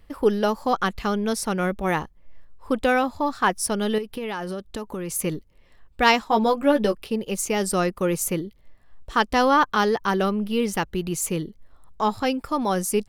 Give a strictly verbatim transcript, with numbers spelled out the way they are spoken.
ষোল্ল শ আঠাৱন্ন চনৰ পৰা সোতৰ শ সাত চনলৈকে ৰাজত্ব কৰিছিল, প্ৰায় সমগ্ৰ দক্ষিণ এছিয়া জয় কৰিছিল, ফাটাৱা আল আলমগীৰ জাপি দিছিল, অসংখ্য মছজিদ